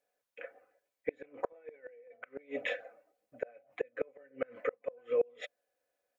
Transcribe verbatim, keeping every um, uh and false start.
His inquiry agreed that the government proposals